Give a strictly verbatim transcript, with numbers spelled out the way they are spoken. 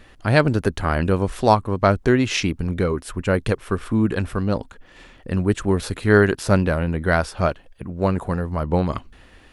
I happened at the time to have a flock of about thirty sheep and goats, which I kept for food and for milk, and which were secured at sundown in a grass hut at one corner of my boma.